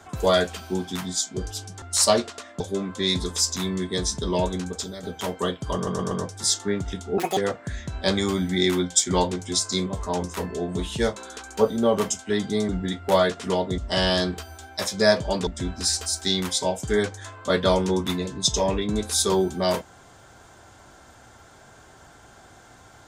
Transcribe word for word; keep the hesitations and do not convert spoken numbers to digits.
required to go to this website. The home page of Steam, you can see the login button at the top right corner of the screen. Click over there and you will be able to log into your Steam account from over here. But in order to play game, you'll be required to log in, and after that on the to this Steam software by downloading and installing it. So now